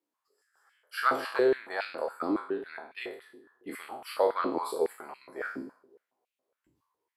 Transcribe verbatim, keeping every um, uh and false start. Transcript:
Schwachstellen werden auf Wärmebildern entdeckt, die von Hubschraubern aus aufgenommen werden.